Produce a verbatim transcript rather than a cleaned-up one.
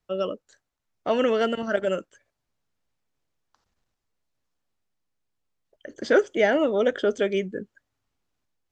غلط. عمره ما غنى مهرجانات. انت شفت يا عم، بقولك شاطرة جدا.